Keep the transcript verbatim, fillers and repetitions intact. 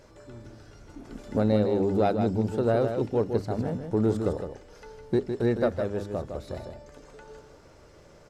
मैंने वो जो आदमी गुमशुदा है उसको कोर्ट के सामने प्रोड्यूस करो, रेट ऑफ हैबियस कॉर्पस है।